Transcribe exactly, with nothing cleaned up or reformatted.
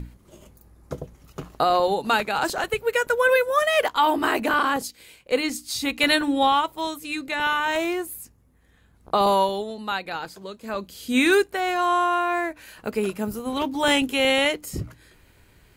Oh my gosh, I think we got the one we wanted. Oh my gosh, it is chicken and waffles, you guys. Oh my gosh, look how cute they are. Okay, he comes with a little blanket.